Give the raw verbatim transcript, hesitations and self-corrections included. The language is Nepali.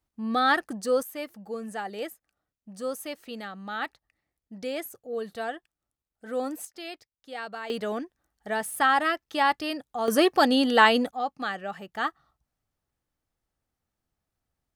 मार्क जोसेफ गोन्जालेस, जोसेफिना माट, डेस ओल्टर, रोन्स्टेड क्याबायरोन र सारा क्याटेन अझै पनि लाइनअपमा रहेका